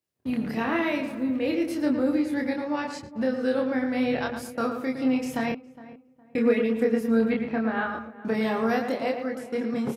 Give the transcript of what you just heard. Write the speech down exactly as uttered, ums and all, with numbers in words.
You guys, we made it to the movies. We're gonna watch The Little Mermaid. I'm so freaking excited. We're waiting for this movie to come out. But yeah, we're at the Edward Cinemas.